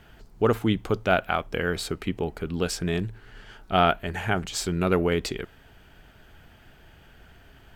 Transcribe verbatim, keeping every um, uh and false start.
What if we put that out there so people could listen in uh, and have just another way to